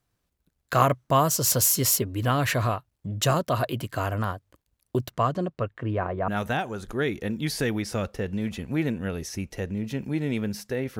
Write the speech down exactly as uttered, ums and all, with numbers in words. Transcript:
कार्पाससस्यस्य विनाशः जातः इति कारणात् उत्पादनप्रक्रियायाः Now that was great. And you say we saw Ted Nugent. We didn't really see Ted Nugent. We didn't even stay for